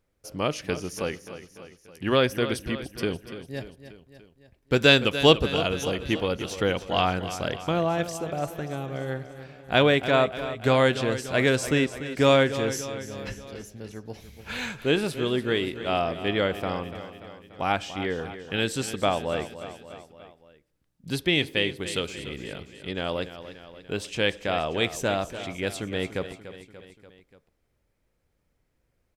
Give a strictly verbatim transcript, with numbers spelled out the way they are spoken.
as much because it's like you realize they're just people too. Yeah. But then the flip of that is like people that just straight up lie and it's like, my life's the best thing ever. I wake up gorgeous. I go to sleep gorgeous. It's miserable. There's this really great uh, video I found last year, and it's just about like just being fake with social media. You know, like this chick uh, wakes up, she gets her makeup